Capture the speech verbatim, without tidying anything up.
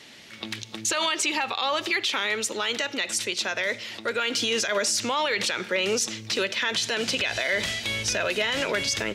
So once you have all of your charms lined up next to each other, we're going to use our smaller jump rings to attach them together. So again, we're just going